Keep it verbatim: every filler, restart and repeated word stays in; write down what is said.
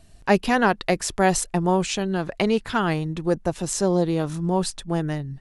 I cannot express emotion of any kind with the facility of most women.